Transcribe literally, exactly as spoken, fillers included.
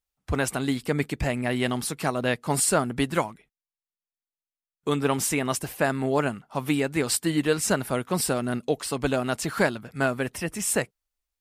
på nästan lika mycket pengar genom så kallade koncernbidrag. Under de senaste fem åren har vd och styrelsen för koncernen också belönat sig själv med över trettiosex